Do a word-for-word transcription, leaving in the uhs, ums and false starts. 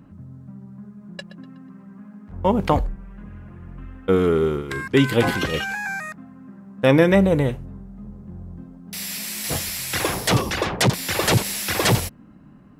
Oh, attends. Euh... B Y Y. Nananana.